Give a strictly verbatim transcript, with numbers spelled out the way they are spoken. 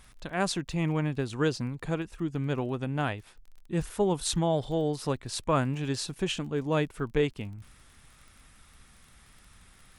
To ascertain when it has risen, cut it through the middle with a knife. If full of small holes like a sponge, it is sufficiently light for baking.